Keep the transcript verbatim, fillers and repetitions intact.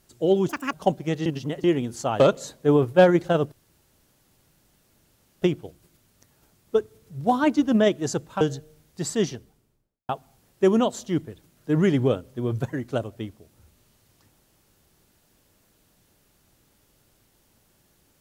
always had complicated engineering inside, but they were very clever people. But why did they make this a powered decision? Now, they were not stupid. They really weren't. They were very clever people.